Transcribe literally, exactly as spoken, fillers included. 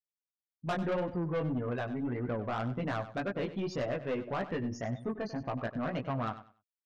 Bando thu gom nhựa làm nguyên liệu đầu vào như thế nào? Bạn có thể chia sẻ về quá trình sản xuất các sản phẩm gạch ngói này không ạ? À?